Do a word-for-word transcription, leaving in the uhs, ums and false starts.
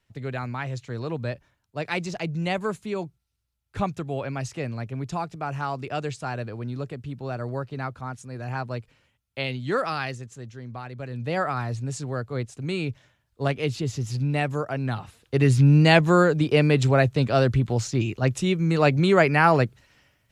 to go down my history a little bit, like I just, I'd never feel comfortable in my skin. Like, and we talked about how the other side of it, when you look at people that are working out constantly, that have like, in your eyes, it's the dream body, but in their eyes, and this is where it equates to me, like, it's just, it's never enough. It is never the image what I think other people see. Like, to even me, like me right now, like,